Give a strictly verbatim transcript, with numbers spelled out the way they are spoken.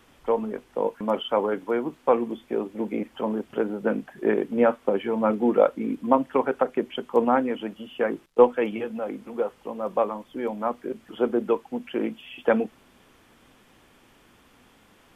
Z strony jest to marszałek województwa lubuskiego, z drugiej strony prezydent miasta Zielona Góra. I mam trochę takie przekonanie, że dzisiaj trochę jedna i druga strona balansują na tym, żeby dokuczyć temu